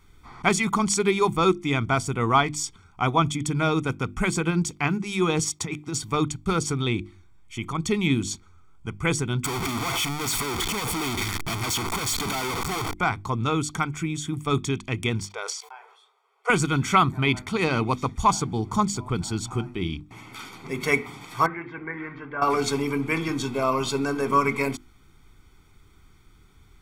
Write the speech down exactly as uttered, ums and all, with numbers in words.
As you consider your vote, the ambassador writes, I want you to know that the President and the U S take this vote personally. She continues, the President will be watching this vote carefully and has requested I report back on those countries who voted against us. President Trump made clear what the possible consequences could be. They take hundreds of millions of dollars and even billions of dollars, and then they vote against